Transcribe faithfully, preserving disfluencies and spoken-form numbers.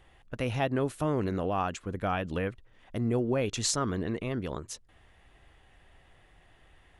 but they had no phone in the lodge where the guide lived, and no way to summon an ambulance.